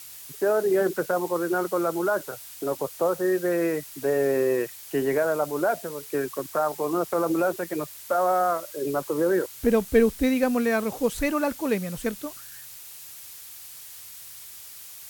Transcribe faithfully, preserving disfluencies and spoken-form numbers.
Y empezamos a coordinar con la ambulancia. Nos costó así de, de que llegara la ambulancia, porque contábamos con una sola ambulancia que no estaba en Alto Biobío. Pero, pero usted, digamos, le arrojó cero la alcoholemia, ¿no es cierto?